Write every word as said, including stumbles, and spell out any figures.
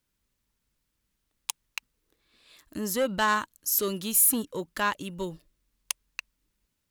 Nzweba songgisi oka ibo.